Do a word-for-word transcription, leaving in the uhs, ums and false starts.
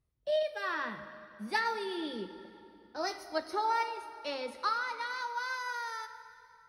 Eva, Zoe, Alex for toys is on our way!